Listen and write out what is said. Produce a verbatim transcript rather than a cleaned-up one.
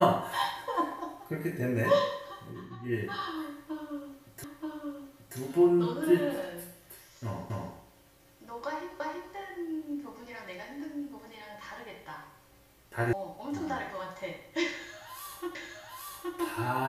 그렇게 됐네. 이게 두 번째 어, 어. 너가 했던 부분이랑 내가 했던 부분이랑 다르겠다. 다르... 어, 엄청 다를 것 같아. 다...